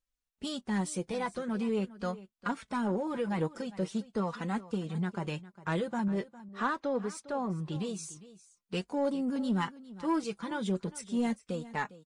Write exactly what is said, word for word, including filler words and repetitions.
ピーター・セテラとのデュエット、アフターオールがろくいとヒットを放っている中で、アルバム、ハート・オブ・ストーンリリース。レコーディングには、当時彼女と付き合っていた、